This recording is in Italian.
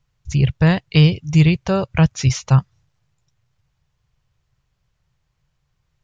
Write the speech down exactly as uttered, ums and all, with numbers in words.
stirpe e diritto razzista.